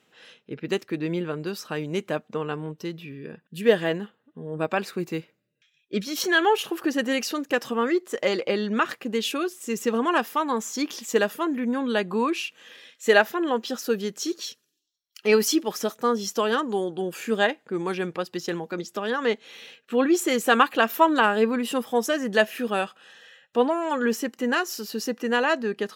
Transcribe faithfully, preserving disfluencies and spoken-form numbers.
Et peut-être que deux mille vingt-deux sera une étape dans la montée du, du R N. On va pas le souhaiter. Et puis finalement, je trouve que cette élection de quatre-vingt-huit, elle, elle marque des choses. C'est, c'est vraiment la fin d'un cycle, c'est la fin de l'union de la gauche, c'est la fin de l'Empire soviétique. Et aussi pour certains historiens, dont, dont Furet, que moi j'aime pas spécialement comme historien, mais pour lui, c'est, ça marque la fin de la Révolution française et de la fureur. Pendant le septennat, ce, ce septennat-là de